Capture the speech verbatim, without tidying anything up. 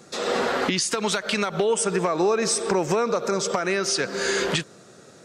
E estamos aqui na Bolsa de Valores provando a transparência de